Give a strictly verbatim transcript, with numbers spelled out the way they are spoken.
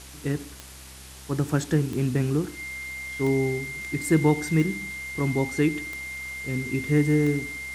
app for the first time in Bangalore. So it's a box mill from bauxite, and it has a